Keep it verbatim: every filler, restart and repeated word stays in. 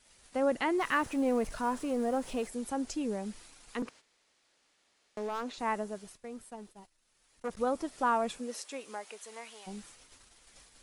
They would end the afternoon with coffee and little cakes in some tea room, and the long shadows of the spring sunset, with wilted flowers from the street markets in their hands.